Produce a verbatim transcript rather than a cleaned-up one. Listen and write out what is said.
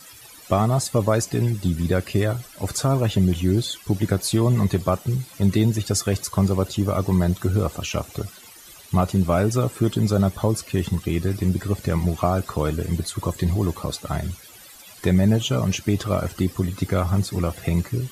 Barnas verweist in Die Wiederkehr auf zahlreiche Milieus, Publikationen und Debatten, in denen sich das rechtskonservative Argument Gehör verschaffte. Martin Walser führt in seiner Paulskirchenrede den Begriff der Moralkeule in Bezug auf den Holocaust ein. Der Manager und spätere AfD-Politiker Hans-Olaf Henkel